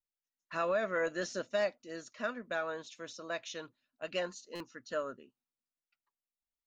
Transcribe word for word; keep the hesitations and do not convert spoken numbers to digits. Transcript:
However, this effect is counterbalanced for selection against infertility.